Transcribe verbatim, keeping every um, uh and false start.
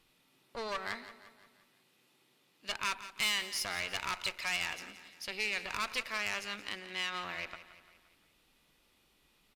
or the op and sorry, the optic chiasm. So here you have the optic chiasm and the mammillary bone.